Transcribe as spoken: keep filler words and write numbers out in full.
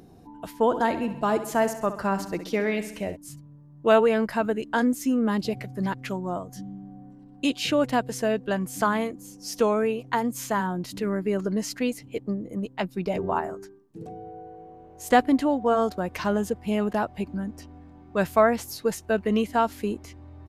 a fortnightly bite-sized podcast for curious kids, where we uncover the unseen magic of the natural world. Each short episode blends science, story, and sound to reveal the mysteries hidden in the everyday wild. Step into a world where colors appear without pigment, where forests whisper beneath our feet,